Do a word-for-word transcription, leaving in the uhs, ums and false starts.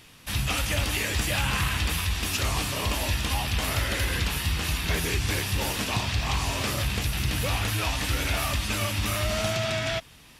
Maybe things will stop power. I'm not gonna have to be.